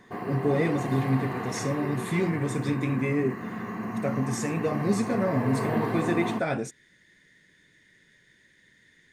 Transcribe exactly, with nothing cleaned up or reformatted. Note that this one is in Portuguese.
Um poema você precisa de uma interpretação, um filme você precisa entender o que está acontecendo. A música não, a música é uma coisa hereditária.